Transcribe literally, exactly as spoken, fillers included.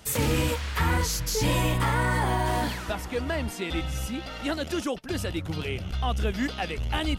Parce que même si elle est d'ici, il y en a toujours plus à découvrir. Entrevue avec Annie